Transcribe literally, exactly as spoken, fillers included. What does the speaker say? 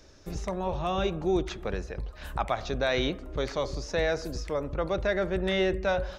Saint Laurent e Gucci, por exemplo. A partir daí, foi só sucesso, desfilando para Bottega Veneta,